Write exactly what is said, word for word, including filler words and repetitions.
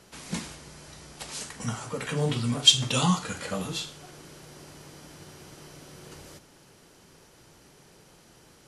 Now I've got to come on to the much darker colours.